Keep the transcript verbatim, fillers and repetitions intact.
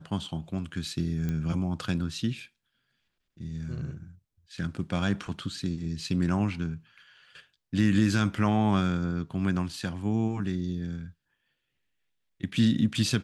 après, on se rend compte que c'est euh, vraiment très nocif. Et euh, Mm. c'est un peu pareil pour tous ces, ces mélanges de les, les implants euh, qu'on met dans le cerveau, les euh, et puis et puis ça